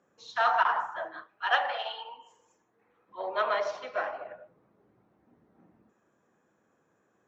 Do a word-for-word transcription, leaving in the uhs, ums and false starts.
Shavasana. Parabéns. Om Namah Shivaya.